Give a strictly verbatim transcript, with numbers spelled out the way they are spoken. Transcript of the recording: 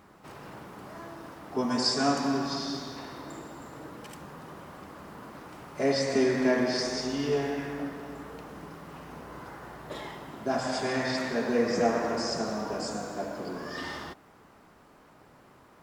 Começamos esta Eucaristia da festa da exaltação da Santa Cruz.